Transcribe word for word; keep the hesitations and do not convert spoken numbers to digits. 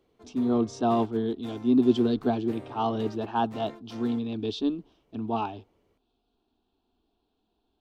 eighteen-year-old self, or, you know, the individual that graduated college that had that dream and ambition, and why?